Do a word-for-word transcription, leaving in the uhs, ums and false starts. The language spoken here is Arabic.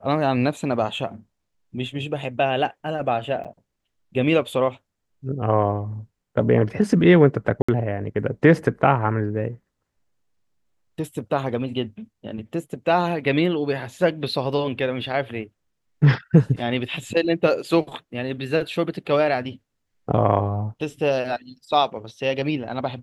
انا عن نفسي انا بعشقها. مش مش بحبها، لا انا بعشقها. جميله بصراحه. اه. طب يعني بتحس بايه وانت بتاكلها يعني كده، التيست بتاعها عامل ازاي؟ التيست بتاعها جميل جدا، يعني التيست بتاعها جميل وبيحسسك بصهدان كده، مش عارف ليه. يعني بتحسسك ان انت سخن، يعني بالذات شوربه الكوارع دي. اه. تيست يعني صعبه بس هي جميله، انا بحبها.